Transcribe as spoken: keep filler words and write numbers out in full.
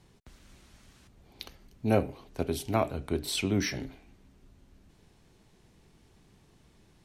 No, that is not a good solution.